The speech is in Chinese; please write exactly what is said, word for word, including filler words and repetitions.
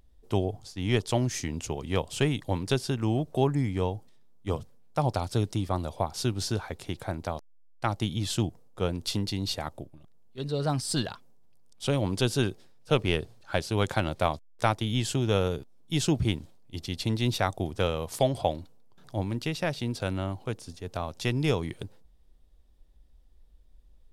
多，十一月中旬左右。所以我们这次如果旅游有到达这个地方的话，是不是还可以看到大地艺术跟青金峡谷呢？原则上是啊，所以我们这次特别还是会看得到大地艺术的艺术品以及青金峡谷的枫红。我们接下来行程呢，会直接到兼六园。